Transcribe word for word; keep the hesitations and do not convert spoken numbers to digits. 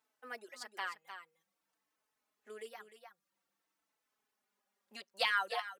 มาอยู่ราชการรู้หรือยังหยุดยาว